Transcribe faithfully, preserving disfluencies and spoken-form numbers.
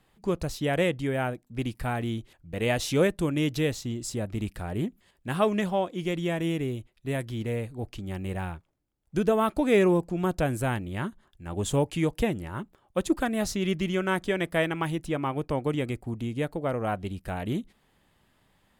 kuota cia redio ya thirikari mbere ya cioetwo nĩ njeci cia thirikari, na hau niho igeria rĩrĩ rĩagire gũkinyanĩra. Thutha wa kũgĩrwo kuma Tanzania na gũcokio Kenya, Ochuka nĩ acirithirio na akĩoneka ena mahĩtia ma gũtongoria gĩkundi gĩa kũgarũra thirikari